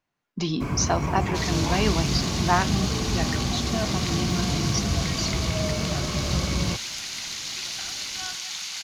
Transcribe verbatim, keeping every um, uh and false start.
Die South African Railways waren der größte Abnehmer eines Tickets.